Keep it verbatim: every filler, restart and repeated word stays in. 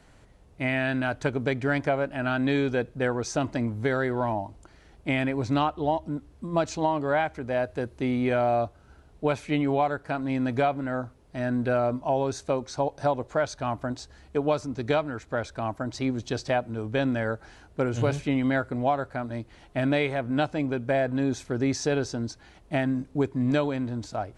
And I took a big drink of it, and I knew that there was something very wrong. And it was not long, much longer after that that the uh, West Virginia Water Company and the governor and um, all those folks held a press conference. It wasn't the governor's press conference. He was just happened to have been there, but it was mm-hmm. West Virginia American Water Company, and they have nothing but bad news for these citizens and with no end in sight.